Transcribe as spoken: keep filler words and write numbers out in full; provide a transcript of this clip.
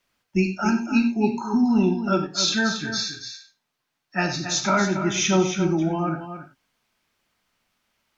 the unequal cooling of its surface as it started to show through the water.